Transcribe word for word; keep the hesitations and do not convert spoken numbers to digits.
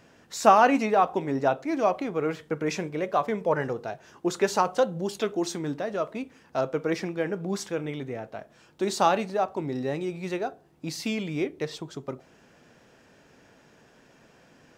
सारी चीज़ें आपको मिल जाती है जो आपकी प्रिपरेशन के लिए काफ़ी इंपॉर्टेंट होता है। उसके साथ साथ बूस्टर कोर्स भी मिलता है जो आपकी प्रिपरेशन के अंदर बूस्ट करने के लिए दिया जाता है। तो ये सारी चीज़ें आपको मिल जाएंगी एक ही जगह, इसीलिए टेक्स्ट बुक सुपर